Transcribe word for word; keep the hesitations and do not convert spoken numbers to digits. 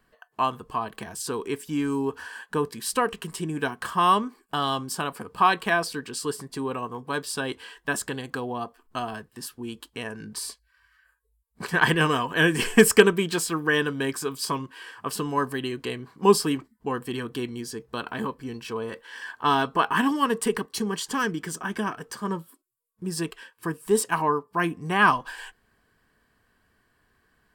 on the podcast. So if you go to start to continue dot com, um, sign up for the podcast, or just listen to it on the website, that's going to go up uh, this week. And I don't know, and it's going to be just a random mix of some of some more video game, mostly more video game music, but I hope you enjoy it. Uh, but I don't want to take up too much time because I got a ton of music for this hour right now.